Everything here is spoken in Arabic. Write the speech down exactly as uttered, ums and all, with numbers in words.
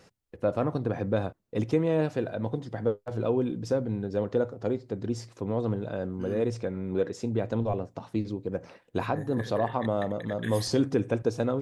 ف- فانا كنت بحبها. الكيمياء في ال- ما كنتش بحبها في الاول بسبب ان زي ما قلت لك طريقه التدريس في معظم امم. المدارس كان المدرسين بيعتمدوا على التحفيظ وكده. لحد ما بصراحه ما ما, ما ما وصلت لثالثه ثانوي